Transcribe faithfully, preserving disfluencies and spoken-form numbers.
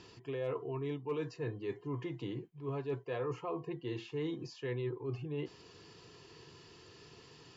Claire O'Neill বলেছেন যে ত্রুটিটি দুই হাজার তেরো সাল থেকে সেই শ্রেণীর অধীনে